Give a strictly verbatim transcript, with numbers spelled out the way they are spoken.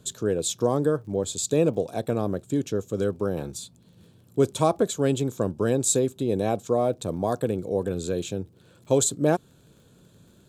to create a stronger, more sustainable economic future for their brands. With topics ranging from brand safety and ad fraud to marketing organization, host Matt